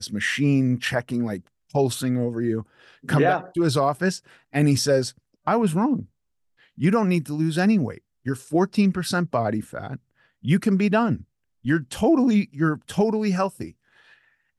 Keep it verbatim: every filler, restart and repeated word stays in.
this machine checking, like pulsing over you. Come yeah. back to his office and he says, I was wrong. You don't need to lose any weight. You're fourteen percent body fat. You can be done. You're totally, you're totally healthy.